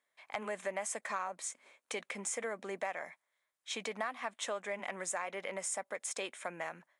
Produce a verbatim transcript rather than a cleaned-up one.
and with Vanessa Cobbs, did considerably better. She did not have children and resided in a separate state from them,